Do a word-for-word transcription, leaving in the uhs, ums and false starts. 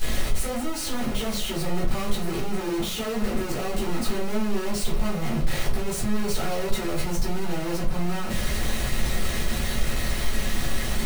Several slight gestures on the part of the invalid showed that these arguments were no less upon him than the smallest iota of his demeanour was upon that.